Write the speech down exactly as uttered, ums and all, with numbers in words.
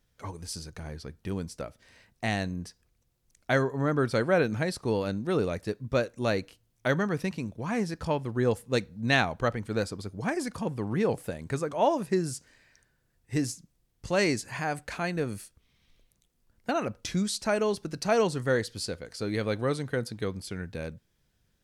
oh, this is a guy who's like doing stuff. And I remember, so I read it in high school and really liked it. But like, I remember thinking, why is it called The Real? Like now prepping for this, I was like, why is it called The Real Thing? Because like all of his his plays have kind of not obtuse titles, but the titles are very specific. So you have like Rosencrantz and Guildenstern are Dead,